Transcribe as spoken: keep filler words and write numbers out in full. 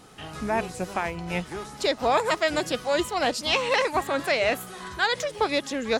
Bardzo fajnie. Ciepło, na pewno ciepło i słonecznie, bo słońce jest. No ale czuć powietrze już wiosny.